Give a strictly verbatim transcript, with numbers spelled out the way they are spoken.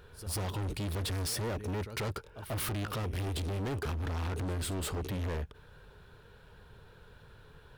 ذائقوں کی وجہ سے اپنے ٹرک افریقہ بھیجنے میں گھبراہٹ محسوس ہوتی ہے۔